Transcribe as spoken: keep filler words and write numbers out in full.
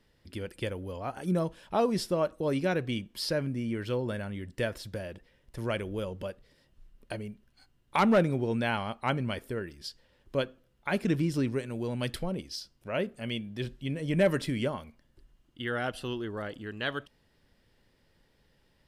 get get a will. I, you know, I always thought, well, you got to be seventy years old and on your death's bed to write a will. But I mean, I'm writing a will now. I'm in my thirties, but I could have easily written a will in my twenties, right? I mean, you're never too young. You're absolutely right. You're never.